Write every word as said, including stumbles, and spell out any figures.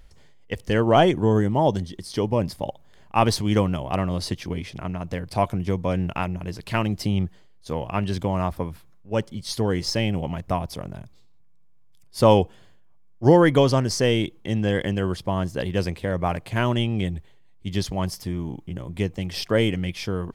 If they're right, Rory and Mal, then it's Joe Budden's fault. Obviously, we don't know. I don't know the situation. I'm not there talking to Joe Budden. I'm not his accounting team. So I'm just going off of what each story is saying and what my thoughts are on that. So Rory goes on to say in their in their response that he doesn't care about accounting and he just wants to, you know, get things straight and make sure